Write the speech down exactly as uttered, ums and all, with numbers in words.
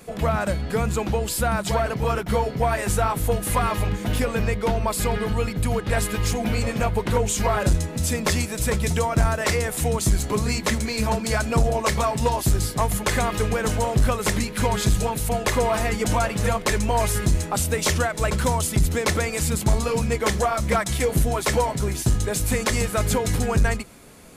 Rider, guns on both sides, right above the gold wires. I four five them, kill a nigga on my song and really do it. That's the true meaning of a ghost rider. ten G to take your daughter out of Air Forces. Believe you me, homie, I know all about losses. I'm from Compton where the wrong colors, be cautious. One phone call, I had your body dumped in Marcy. I stay strapped like car seats, been banging since my little nigga Rob got killed for his Barclays. That's ten years, I told Pooh in ninety.